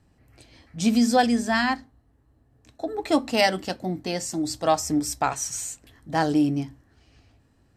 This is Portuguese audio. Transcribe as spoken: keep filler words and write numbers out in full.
de visualizar como que eu quero que aconteçam os próximos passos da Lênia.